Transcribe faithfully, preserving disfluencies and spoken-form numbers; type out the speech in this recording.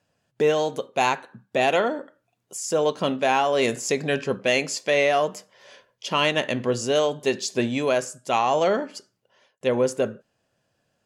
Build Back Better, Silicon Valley and signature banks failed. China and Brazil ditched the U S dollar. There was the